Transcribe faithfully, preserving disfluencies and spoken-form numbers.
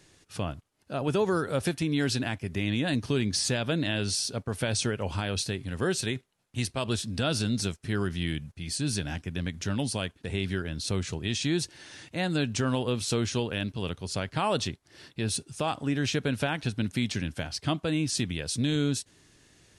fun. Uh, with over uh, fifteen years in academia, including seven as a professor at Ohio State University, he's published dozens of peer-reviewed pieces in academic journals like Behavior and Social Issues and the Journal of Social and Political Psychology. His thought leadership, in fact, has been featured in Fast Company, C B S News,